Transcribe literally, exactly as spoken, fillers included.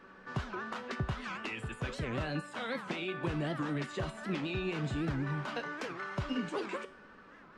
Is this a chance or fate whenever it's just me and you? Uh,